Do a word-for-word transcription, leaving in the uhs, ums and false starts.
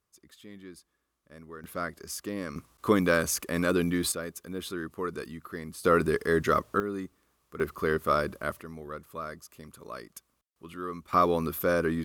exchanges and were in fact a scam. CoinDesk and other news sites initially reported that Ukraine started their airdrop early, but have clarified after more red flags came to light. Well, Jerome Powell and the Fed are